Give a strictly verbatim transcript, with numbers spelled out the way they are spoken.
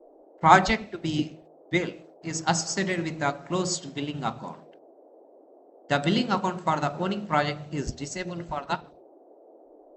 project to be built is associated with a closed billing account. The billing account for the owning project is disabled for the